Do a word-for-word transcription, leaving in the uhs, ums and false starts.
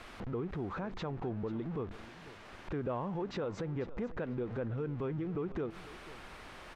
đối thủ khác trong cùng một lĩnh vực. Từ đó hỗ trợ doanh nghiệp tiếp cận được gần hơn với những đối tượng